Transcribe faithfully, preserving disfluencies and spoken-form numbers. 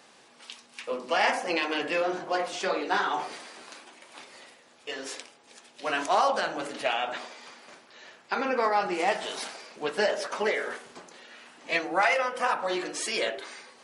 The last thing I'm going to do, I'd like to show you now, is when I'm all done with the job, I'm going to go around the edges with this clear, and right on top where you can see it,